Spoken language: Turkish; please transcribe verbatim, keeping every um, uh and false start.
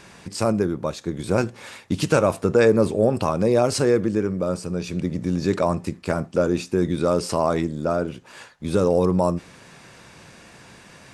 Sen de bir başka güzel. İki tarafta da en az on tane yer sayabilirim ben sana. Şimdi gidilecek antik kentler, işte güzel sahiller, güzel orman.